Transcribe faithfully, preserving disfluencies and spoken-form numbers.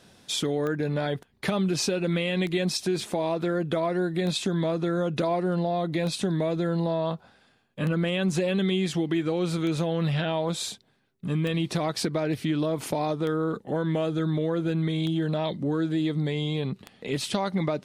sword, and I've come to set a man against his father, a daughter against her mother, a daughter-in-law against her mother-in-law, and a man's enemies will be those of his own house. And then he talks about if you love father or mother more than me, you're not worthy of me. And it's talking about